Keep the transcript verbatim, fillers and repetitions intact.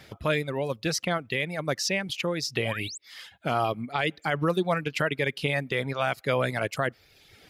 playing the role of Discount Danny. I'm like, Sam's Choice Danny. Um, I, I really wanted to try to get a canned Danny laugh going, and I tried